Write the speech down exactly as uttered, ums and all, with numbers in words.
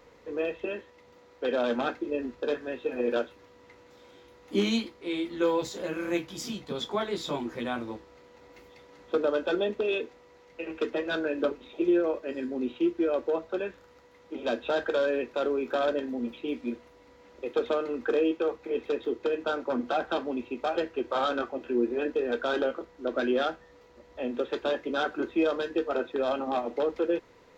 meses, pero además tienen tres meses de gracia. ¿Y eh, los requisitos cuáles son, Gerardo? Fundamentalmente es que tengan el domicilio en el municipio de Apóstoles y la chacra debe estar ubicada en el municipio. Estos son créditos que se sustentan con tasas municipales que pagan los contribuyentes de acá de la localidad, entonces está destinada exclusivamente para ciudadanos apóstoles